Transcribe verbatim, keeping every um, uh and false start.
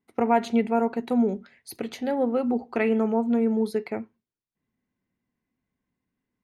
впроваджені два роки тому, спричинили вибух україномовної музики.